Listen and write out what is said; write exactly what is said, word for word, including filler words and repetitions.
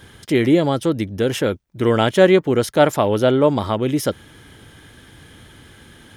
स्टेडियमाचो दिग्दर्शक, द्रोणाचार्य पुरस्कार फावो जाल्लो महाबली सत